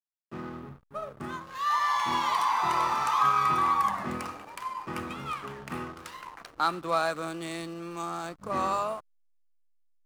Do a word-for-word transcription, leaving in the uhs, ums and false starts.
I'm driving in my car.